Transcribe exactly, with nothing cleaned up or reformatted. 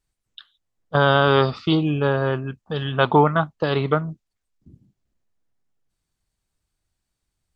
آه في ال- ال- اللاجونة تقريبا.